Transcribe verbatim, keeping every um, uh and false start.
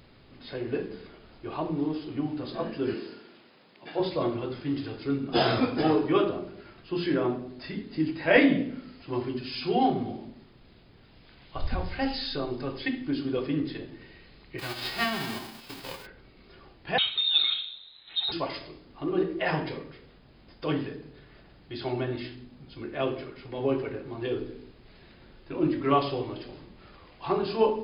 særligt. Johannes og Judas, alle apostlene hadde finnet seg trønne og jødene. Så sier han til, til deg som har finnet så at ta frelsen, ta tryggvis vi da finnes er den samme som var. Peter svarste, han er veldig avgjørt, døylig, hvis han er menneske som er avgjørt, som man var for det, man lever det. Det er ikke grasåndet sånn. Og han er så